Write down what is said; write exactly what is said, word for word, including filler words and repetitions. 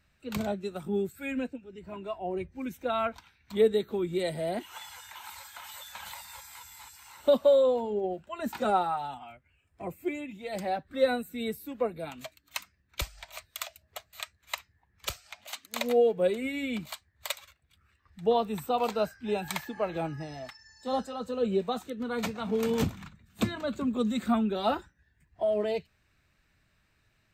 किधर रख देता हूँ। फिर मैं तुमको दिखाऊंगा और एक पुलिस कार। ये देखो, ये है हो हो पुलिस कार। और फिर ये है प्रियांशी सुपर गन। वो भाई बहुत ही जबरदस्त प्रियांशी सुपर गन है। चलो चलो चलो ये बास्केट में रख देता हूँ। फिर मैं तुमको दिखाऊंगा और एक